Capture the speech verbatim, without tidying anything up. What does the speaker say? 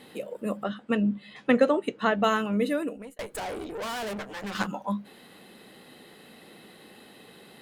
เดี๋ยวนึกออกเปล่าคะมันมันก็ต้องผิดพลาดบ้างมันไม่ใช่ว่าหนูไม่ใส่ใจหรือว่าอะไรแบบนั้นน่ะค่ะหมอ